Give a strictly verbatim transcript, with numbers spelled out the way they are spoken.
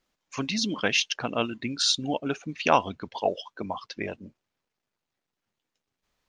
Von diesem Recht kann allerdings nur alle fünf Jahre Gebrauch gemacht werden.